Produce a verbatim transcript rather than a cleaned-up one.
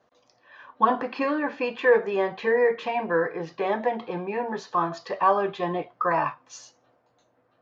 One peculiar feature of the anterior chamber is dampened immune response to allogenic grafts.